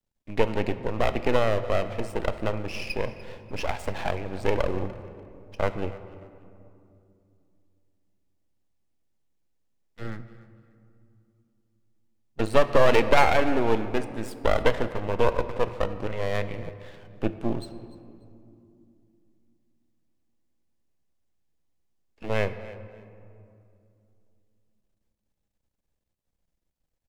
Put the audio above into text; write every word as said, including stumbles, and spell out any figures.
جامدة جدا. بعد كده ب- بحس الافلام مش مش احسن حاجة، مش زي الاول، مش عارف ليه. مم. بالظبط، هو الابداع قل والبيزنس بقى داخل في الموضوع اكتر، فالدنيا يعني بتبوظ. تمام.